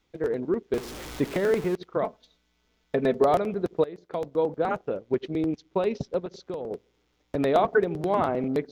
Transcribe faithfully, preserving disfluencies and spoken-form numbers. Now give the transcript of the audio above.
and Rufus to carry his cross. And they brought him to the place called Golgotha, which means place of a skull. And they offered him wine mixed